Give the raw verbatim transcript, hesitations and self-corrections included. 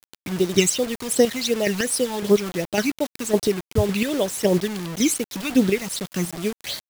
Une délégation du Conseil régional va se rendre aujourd'hui à Paris pour présenter le plan bio lancé en deux mille dix et qui veut doubler la surface bio